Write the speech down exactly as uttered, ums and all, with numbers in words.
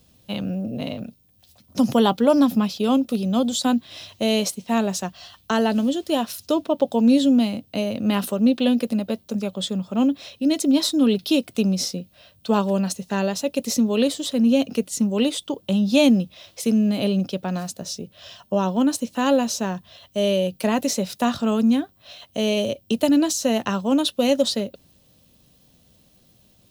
ε, ε, των πολλαπλών ναυμαχιών που γινόντουσαν ε, στη θάλασσα. Αλλά νομίζω ότι αυτό που αποκομίζουμε ε, με αφορμή πλέον και την επέτειο των διακοσίων χρόνων είναι έτσι μια συνολική εκτίμηση του αγώνα στη θάλασσα και τη συμβολή του εν, και τη συμβολή του εν γέννη στην Ελληνική Επανάσταση. Ο αγώνας στη θάλασσα ε, κράτησε επτά χρόνια. Ε, ήταν ένας ε, αγώνας που έδωσε